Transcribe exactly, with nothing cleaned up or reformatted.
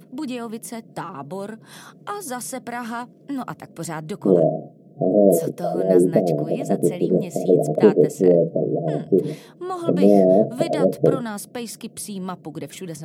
Budějovice, Tábor a zase Praha, no a tak pořád dokola. Co toho naznačkuji za celý měsíc, ptáte se? Hm, mohl bych vydat pro nás pejsky psí mapu, kde všude jsem